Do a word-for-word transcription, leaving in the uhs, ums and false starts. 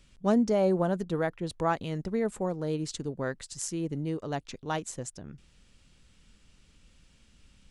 One day, one of the directors brought in three or four ladies to the works to see the new electric light system.